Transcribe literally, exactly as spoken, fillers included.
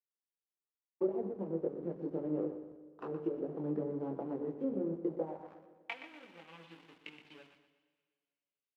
What I do know is that we have to go in. I feel definitely going on behind the scenes is that